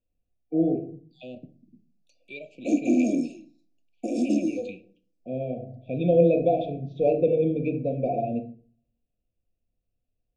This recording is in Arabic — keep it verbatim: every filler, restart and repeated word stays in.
قول. اه ايه رايك في الافلام الاجنبيه الامريكيه؟ اه خليني اقول لك بقى عشان السؤال ده مهم جدا بقى يعني.